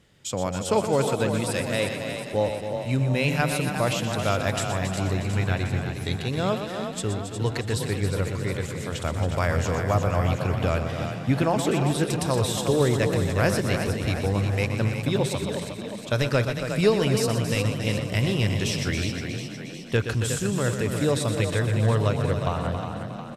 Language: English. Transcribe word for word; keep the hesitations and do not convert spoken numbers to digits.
so on and so forth. So then you say, hey, well, you may have some questions about X, Y, and Z that you may not even be thinking of. So look at this video that I've created for first-time home buyers, or a webinar you could have done. You can also use it to tell a story that can resonate with people and make them feel something. So I think like feeling something in any industry, the consumer, if they feel something, they're more likely to buy.